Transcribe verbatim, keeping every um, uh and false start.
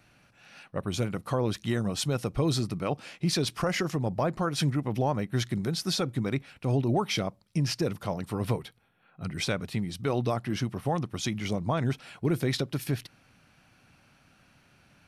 Representative Carlos Guillermo Smith opposes the bill. He says pressure from a bipartisan group of lawmakers convinced the subcommittee to hold a workshop instead of calling for a vote. Under Sabatini's bill, doctors who performed the procedures on minors would have faced up to fifty